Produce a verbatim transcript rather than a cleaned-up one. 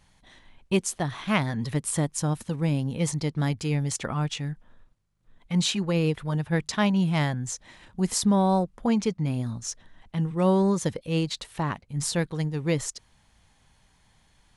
It's the hand that sets off the ring, isn't it, my dear Mister Archer?" And she waved one of her tiny hands with small pointed nails and rolls of aged fat encircling the wrist.